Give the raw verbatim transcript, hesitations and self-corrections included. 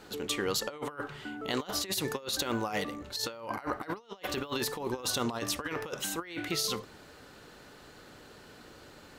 those materials over, and let's do some glowstone lighting. So I, I really like to build these cool glowstone lights. We're going to put three pieces of